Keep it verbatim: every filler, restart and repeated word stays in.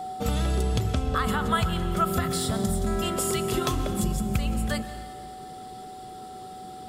I have my imperfections, insecurities, things that